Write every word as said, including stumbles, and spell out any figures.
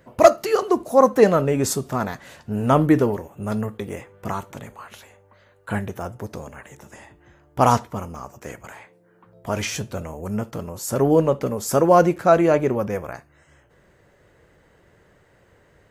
ಪ್ರತಿಯೊಂದು ಕೊರತೆಯನ್ನು ನೀಗಿಸುತ್ತಾನೆ. ನಂಬಿದವರು ನನ್ನೊಟ್ಟಿಗೆ ಪ್ರಾರ್ಥನೆ ಮಾಡಿರಿ, ಖಂಡಿತ ಅದ್ಭುತವು ನಡೆಯುತ್ತದೆ. ಪರಾತ್ಪರನಾದ ದೇವರೇ, ಪರಿಶುದ್ಧನು, ಉನ್ನತನು, ಸರ್ವೋನ್ನತನು, ಸರ್ವಾಧಿಕಾರಿಯಾಗಿರುವ ದೇವರೇ,